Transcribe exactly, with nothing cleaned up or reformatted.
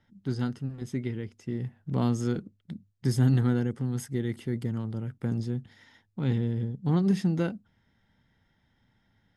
düzeltilmesi gerektiği, bazı düzenlemeler yapılması gerekiyor genel olarak bence. Ee, onun dışında